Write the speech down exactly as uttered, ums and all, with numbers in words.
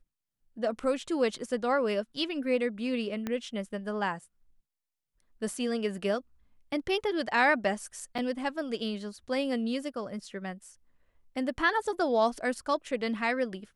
the approach to which is a doorway of even greater beauty and richness than the last. The ceiling is gilt and painted with arabesques and with heavenly angels playing on musical instruments, and the panels of the walls are sculptured in high relief